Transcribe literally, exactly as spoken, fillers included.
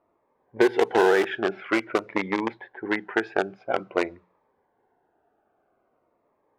This operation is frequently used to represent sampling.